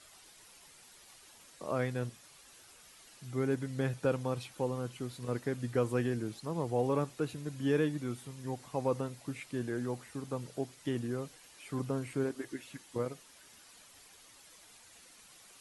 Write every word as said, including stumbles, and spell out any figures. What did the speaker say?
Aynen. Böyle bir mehter marşı falan açıyorsun, arkaya bir gaza geliyorsun, ama Valorant'ta şimdi bir yere gidiyorsun, yok havadan kuş geliyor, yok şuradan ok geliyor, şuradan şöyle bir ışık var.